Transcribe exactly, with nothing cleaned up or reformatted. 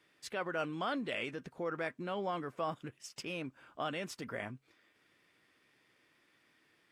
discovered on Monday that the quarterback no longer followed his team on Instagram.